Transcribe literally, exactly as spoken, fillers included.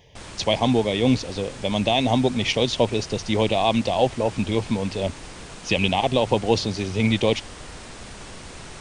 zwei Hamburger Jungs. Also wenn man da in Hamburg nicht stolz drauf ist, dass die heute Abend da auflaufen dürfen und äh, sie haben den Adler auf der Brust und sie singen die deutsche